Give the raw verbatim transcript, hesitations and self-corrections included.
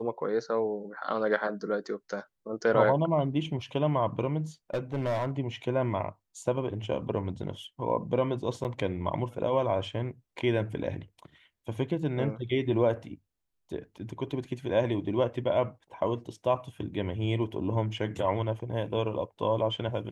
منظومة كويسة وبيحققوا نجاحات دلوقتي وبتاع، وانت ايه هو انا رأيك؟ ما عنديش مشكله مع بيراميدز قد ما عندي مشكله مع سبب انشاء بيراميدز نفسه. هو بيراميدز اصلا كان معمول في الاول عشان كيدا في الاهلي. ففكره ان انت مم. جاي دلوقتي ت- ت- انت كنت بتكيد في الاهلي ودلوقتي بقى بتحاول تستعطف الجماهير وتقول لهم شجعونا في نهائي دوري الابطال عشان احنا